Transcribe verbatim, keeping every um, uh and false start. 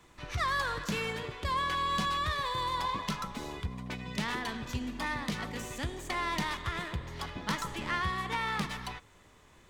Kau cinta dalam cinta kesengsaraan pasti ada